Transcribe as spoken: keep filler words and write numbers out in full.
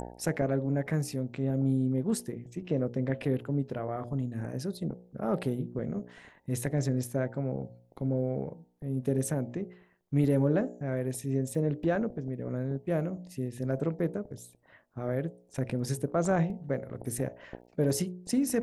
sacar alguna canción que a mí me guste, ¿sí? Que no tenga que ver con mi trabajo ni nada de eso, sino, ah, ok, bueno, esta canción está como, como interesante, miremosla, a ver si es en el piano, pues miremosla en el piano, si es en la trompeta, pues a ver, saquemos este pasaje, bueno, lo que sea. Pero sí, sí, se